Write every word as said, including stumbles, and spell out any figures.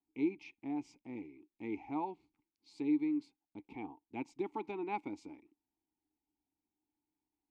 H S A, a health savings account. That's different than an F S A.